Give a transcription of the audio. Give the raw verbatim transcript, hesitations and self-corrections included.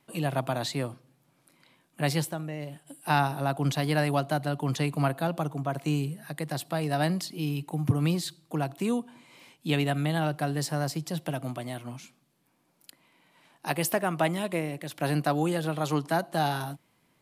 i la reparació. Gràcies també a la consellera d'Igualtat del Consell Comarcal per compartir aquest espai d'avenç i compromís col·lectiu i, evidentment, a l'alcaldessa de Sitges per acompanyar-nos. Aquesta campanya que es presenta avui és el resultat